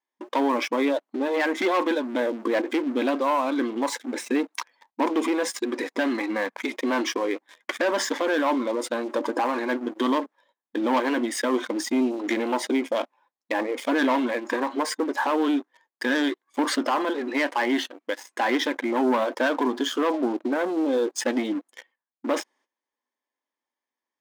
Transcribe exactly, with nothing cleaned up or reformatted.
متطوره شويه، يعني في اه بلاد يعني في بلاد اه اقل من مصر، بس ايه برضه في ناس بتهتم هناك، في اهتمام شويه. كفايه بس فرق العمله، مثلا انت بتتعامل هناك بالدولار اللي هو هنا بيساوي خمسين جنيه مصري، ف يعني فرق العمله، انت هنا في مصر بتحاول تلاقي فرصة عمل إن هي تعيشك، بس تعيشك اللي هو تاكل وتشرب وتنام، آه، سليم بس.